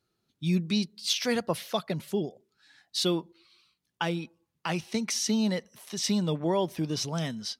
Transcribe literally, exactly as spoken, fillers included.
You'd be straight up a fucking fool. So I I think seeing it, seeing the world through this lens